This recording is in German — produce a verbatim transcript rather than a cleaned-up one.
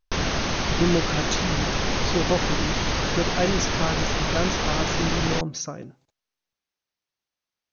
Demokratie, so hoffe ich, wird eines Tages in ganz Asien die Norm sein.